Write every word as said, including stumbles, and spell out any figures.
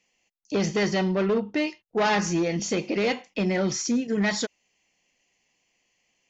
Es desenvolupa quasi en secret en el si d'una societat.